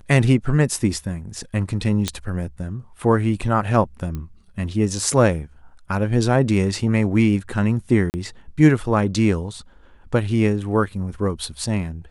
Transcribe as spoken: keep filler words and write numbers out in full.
And he permits these things, and continues to permit them, for he cannot help them, and he is a slave. Out of his ideas he may weave cunning theories, beautiful ideals, but he is working with ropes of sand.